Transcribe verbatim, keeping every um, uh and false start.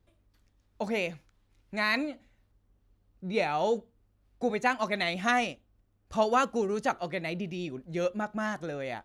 โอเคงั้นเดี๋ยวกูไปจ้างออร์แกไนซ์ให้เพราะว่ากูรู้จักออร์แกไนซ์ดีๆอยู่เยอะมากๆเลยอะ